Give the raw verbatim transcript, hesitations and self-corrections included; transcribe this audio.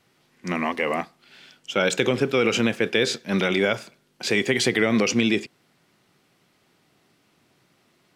No, no, que va. O sea, este concepto de los N F Ts, en realidad, se dice que se creó en dos mil diez.